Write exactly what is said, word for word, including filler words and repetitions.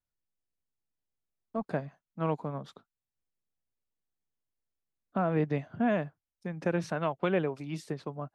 Ok, non lo conosco. Ah, vedi, eh, interessante. No, quelle le ho viste, insomma.